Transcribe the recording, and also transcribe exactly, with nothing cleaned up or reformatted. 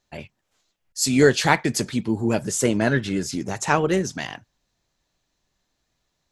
So you're attracted to people who have the same energy as you. That's how it is, man.